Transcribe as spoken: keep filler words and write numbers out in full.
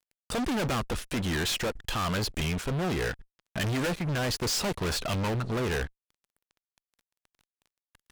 Something about the figure struck Tom as being familiar, and he recognized the cyclist a moment later.